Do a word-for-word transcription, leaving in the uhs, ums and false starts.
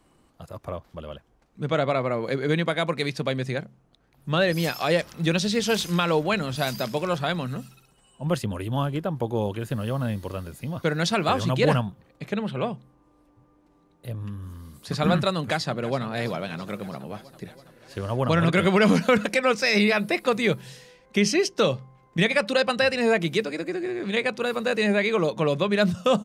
Has parado, vale, vale. Me para, para, para. He venido para acá porque he visto para investigar. Madre mía, oye, yo no sé si eso es malo o bueno, o sea, tampoco lo sabemos, ¿no? Hombre, si morimos aquí tampoco, quiero decir, no lleva nada importante encima. Pero no he salvado siquiera. Buena... Es que no hemos salvado. Eh, Se salva entrando en casa, pero bueno, es igual, venga, no creo que muramos, va, tira. Sí, una buena bueno, muerte. No creo que muramos, es que no sé, gigantesco, tío. ¿Qué es esto? Mira qué captura de pantalla tienes desde aquí, quieto, quieto, quieto, quieto. Mira qué captura de pantalla tienes desde aquí con, lo, con los dos mirando